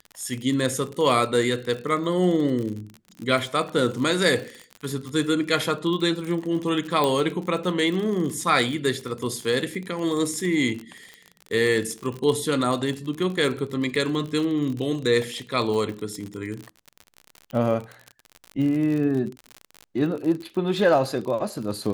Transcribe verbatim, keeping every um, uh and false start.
seguir nessa toada aí, até pra não gastar tanto. Mas é, tipo assim, eu tô tentando encaixar tudo dentro de um controle calórico pra também não sair da estratosfera e ficar um lance é, desproporcional dentro do que eu quero, porque eu também quero manter um bom déficit calórico, assim, tá ligado? Aham. E, e, no- e, tipo, no geral, você gosta da sua